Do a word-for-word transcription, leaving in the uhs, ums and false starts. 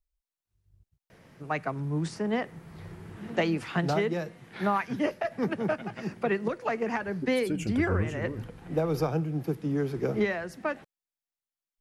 Like a moose in it that you've hunted? Not yet. Not yet. But it looked like it had a big deer in it. That was one hundred fifty years ago. Yes, but